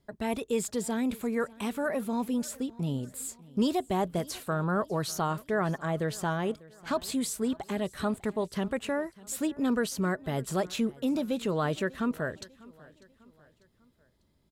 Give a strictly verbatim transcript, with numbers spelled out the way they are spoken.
Our bed is designed for your ever-evolving sleep needs. Need a bed that's firmer or softer on either side? Helps you sleep at a comfortable temperature? Sleep Number smart beds let you individualize your comfort.